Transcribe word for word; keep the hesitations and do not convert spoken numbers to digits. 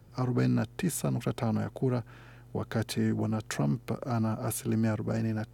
arobaini na tisa nukta tano ya kura, wakati bwana Trump ana asilimia arobaini na